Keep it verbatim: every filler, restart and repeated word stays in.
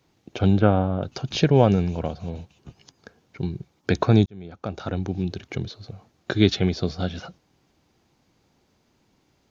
전자 터치로 하는 거라서 좀 메커니즘이 약간 다른 부분들이 좀 있어서 그게 재밌어서 사실 사,